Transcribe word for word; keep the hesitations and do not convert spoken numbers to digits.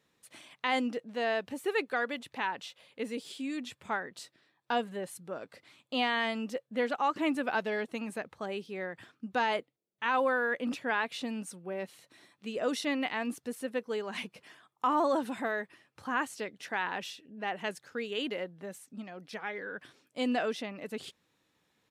And the Pacific Garbage Patch is a huge part of this book. And there's all kinds of other things at play here, but our interactions with the ocean and specifically like all of our plastic trash that has created this, you know, gyre in the ocean is a